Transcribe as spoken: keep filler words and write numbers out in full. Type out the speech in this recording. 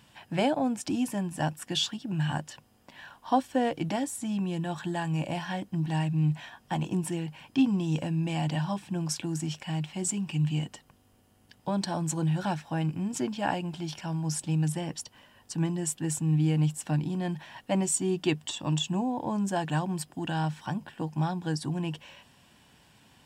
wer uns diesen Satz geschrieben hat. Hoffe, dass sie mir noch lange erhalten bleiben, eine Insel, die nie im Meer der Hoffnungslosigkeit versinken wird. Unter unseren Hörerfreunden sind ja eigentlich kaum Muslime selbst. Zumindest wissen wir nichts von ihnen, wenn es sie gibt. Und nur unser Glaubensbruder Frank Lokman Bresonik